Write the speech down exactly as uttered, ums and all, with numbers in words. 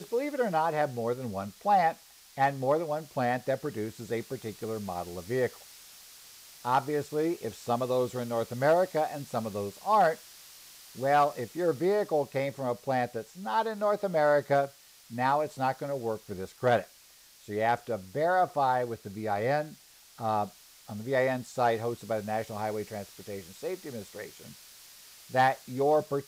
believe it or not, have more than one plant, and more than one plant that produces a particular model of vehicle. Obviously, if some of those are in North America and some of those aren't, well, if your vehicle came from a plant that's not in North America, now it's not going to work for this credit. So you have to verify with the V I N. Uh, on the V I N site hosted by the National Highway Transportation Safety Administration, that your